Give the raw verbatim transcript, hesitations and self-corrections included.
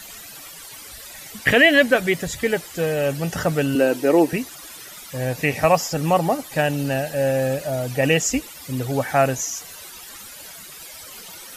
خلينا نبدأ بتشكيلة المنتخب البيروفي. في حراسة المرمى كان جاليسي اللي هو حارس